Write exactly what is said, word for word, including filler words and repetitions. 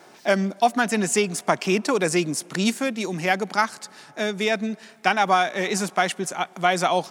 Ähm, oftmals sind es Segenspakete oder Segensbriefe, die umhergebracht äh, werden. Dann aber äh, ist es beispielsweise auch